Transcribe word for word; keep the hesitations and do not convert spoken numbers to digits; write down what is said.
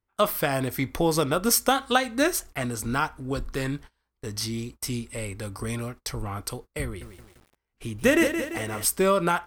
a fan if he pulls another stunt like this and is not within the G T A, the Greater Toronto Area. He did it, and I'm still not